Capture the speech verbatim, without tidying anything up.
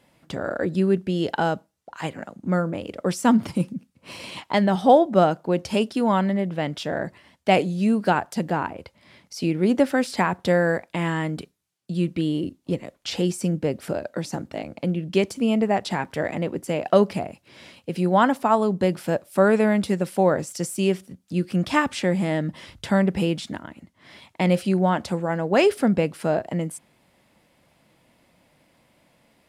or you would be a, I don't know, mermaid or something. And the whole book would take you on an adventure that you got to guide. So you'd read the first chapter and you'd be, you know, chasing Bigfoot or something. And you'd get to the end of that chapter and it would say, okay, if you want to follow Bigfoot further into the forest to see if you can capture him, turn to page nine. And if you want to run away from Bigfoot and instead